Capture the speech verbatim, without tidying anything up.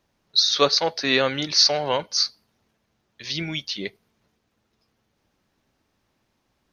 soixante et un mille cent vingt Vimoutiers